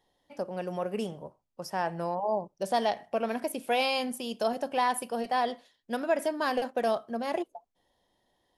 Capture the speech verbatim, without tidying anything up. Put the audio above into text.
con el humor gringo. O sea, no, o sea, la- por lo menos que si Friends y todos estos clásicos y tal, no me parecen malos, pero no me da risa.